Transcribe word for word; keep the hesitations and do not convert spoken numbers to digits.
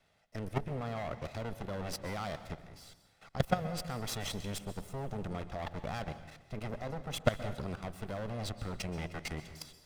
and Vipin Mayar, the head of Fidelity's A I activities. I found these conversations useful to fold into my talk with Abby to give other perspectives on how Fidelity is approaching major changes.